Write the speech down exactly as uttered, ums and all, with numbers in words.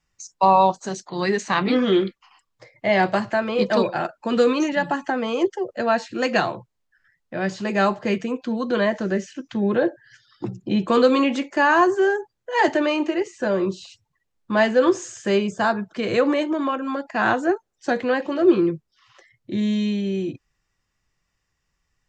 esportes, essas coisas, sabe? Uhum. É, E apartamento, tu? oh, a- condomínio de Sim. apartamento, eu acho legal. Eu acho legal porque aí tem tudo, né? Toda a estrutura. E condomínio de casa, é, também é interessante. Mas eu não sei, sabe? Porque eu mesma moro numa casa, só que não é condomínio. E